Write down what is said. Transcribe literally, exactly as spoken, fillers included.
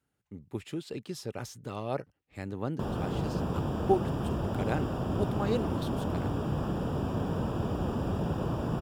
بہٕ چھس أکس رسدار ہٮ۪نٛد وٮ۪نٛد خاشس اکھ بوٚڑ ژوٚپ کڑان مطمعین محسوس کران۔